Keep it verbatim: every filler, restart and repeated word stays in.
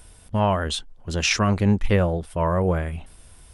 Mars was a shrunken pill far away.